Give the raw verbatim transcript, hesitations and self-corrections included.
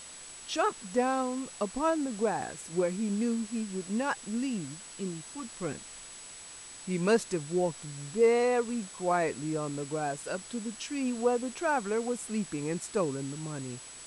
chopped down upon the grass where he knew he would not leave any footprint. He must have walked very quietly on the grass up to the tree where the traveler was sleeping and stolen the money.